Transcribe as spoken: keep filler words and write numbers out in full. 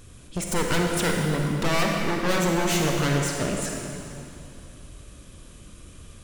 He stood uncertain with dark resolution upon his face.